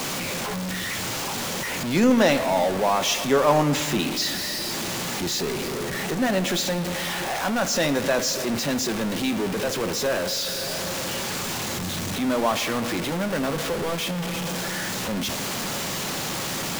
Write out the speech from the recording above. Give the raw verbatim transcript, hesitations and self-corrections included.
You may all wash your own feet, you see. Isn't that interesting? I'm not saying that that's intensive in the Hebrew, but that's what it says. You may wash your own feet. Do you remember another foot washing?